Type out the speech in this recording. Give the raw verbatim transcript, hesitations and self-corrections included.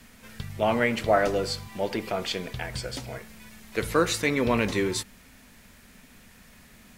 Long-range wireless multifunction access point. The first thing you want to do is